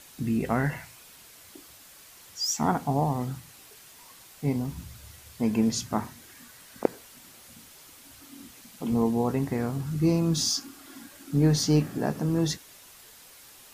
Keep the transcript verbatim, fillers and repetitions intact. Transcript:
B R. Sana all. Ayun, no? May games pa. Pag naboboring kayo, games, music, lahat ng music.